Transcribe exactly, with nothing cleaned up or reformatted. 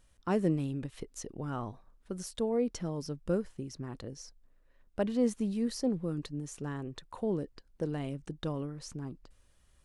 Either name befits it well, for the story tells of both these matters, but it is the use and wont in this land to call it the Lay of the Dolorous Knight.